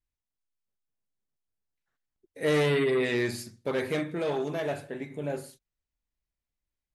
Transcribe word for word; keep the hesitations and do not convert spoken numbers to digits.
Eh, por ejemplo, una de las películas